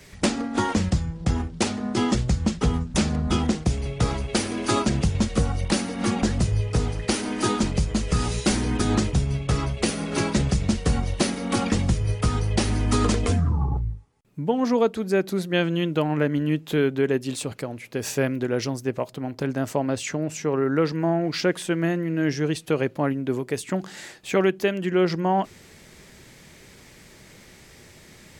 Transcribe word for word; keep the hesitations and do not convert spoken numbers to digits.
Bonjour à toutes et à tous, bienvenue dans la minute de la D I L sur quarante-huit F M de l'Agence départementale d'information sur le logement où chaque semaine une juriste répond à l'une de vos questions sur le thème du logement.